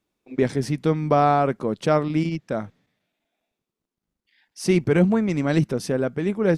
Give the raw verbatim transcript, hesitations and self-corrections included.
Un viajecito en barco, charlita. Sí, pero es muy minimalista. O sea, la película